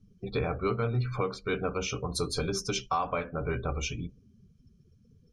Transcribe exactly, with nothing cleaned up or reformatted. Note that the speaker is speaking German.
D D R bürgerlich, volksbildnerische und sozialistisch arbeitnerbildnerische Ideen.